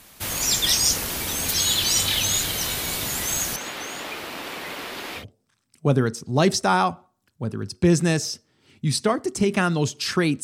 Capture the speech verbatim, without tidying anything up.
Whether it's lifestyle, whether it's business, you start to take on those traits